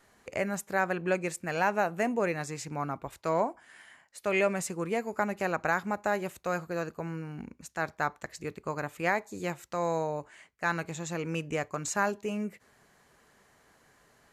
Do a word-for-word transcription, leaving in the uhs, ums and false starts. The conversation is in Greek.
Ένας travel blogger στην Ελλάδα δεν μπορεί να ζήσει μόνο από αυτό. Στο λέω με σιγουριά, εγώ κάνω και άλλα πράγματα, γι' αυτό έχω και το δικό μου startup ταξιδιωτικό γραφιάκι, γι' αυτό κάνω και social media consulting.